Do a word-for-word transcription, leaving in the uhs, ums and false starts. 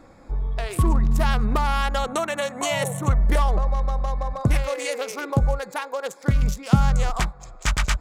술 잔 많아 너네는 예술병 길거리에서 술 먹고는 장거는 스트릿이 아니야.